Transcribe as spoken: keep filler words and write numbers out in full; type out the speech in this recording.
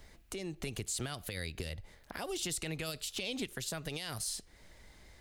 Didn't think it smelled very good. I was just going to go exchange it for something else.